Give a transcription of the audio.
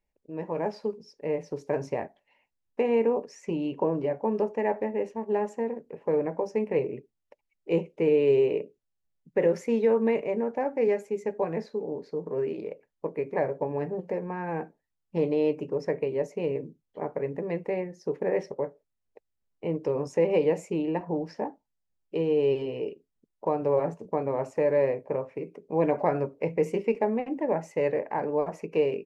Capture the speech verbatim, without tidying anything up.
mejora sus- eh, sustancial. Pero sí, con, ya con dos terapias de esas láser fue una cosa increíble. Este, pero sí yo me he notado que ella sí se pone su, su rodilla, porque claro, como es un tema genético, o sea que ella sí aparentemente sufre de eso, pues. Entonces ella sí las usa eh, cuando va, a- cuando va a hacer eh, CrossFit. Bueno, cuando específicamente va a hacer algo así que,